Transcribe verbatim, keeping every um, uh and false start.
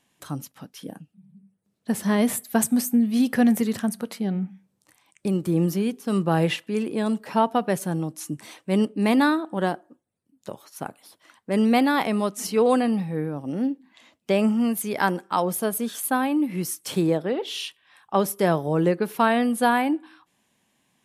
transportieren. Das heißt, was müssen, wie können Sie die transportieren? Indem sie zum Beispiel ihren Körper besser nutzen. Wenn Männer, oder doch sage ich, wenn Männer Emotionen hören, denken sie an außer sich sein, hysterisch, aus der Rolle gefallen sein